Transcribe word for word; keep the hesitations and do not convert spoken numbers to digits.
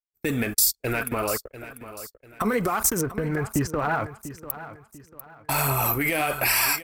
Thin Mints, and that's my like. And that's my like. How many boxes of Thin Mints do you still have? Uh, we got